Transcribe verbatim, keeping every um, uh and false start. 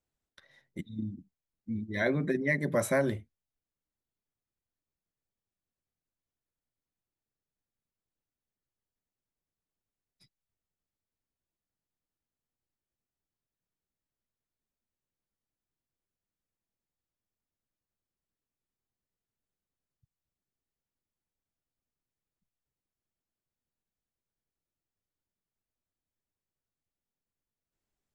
Y, y algo tenía que pasarle.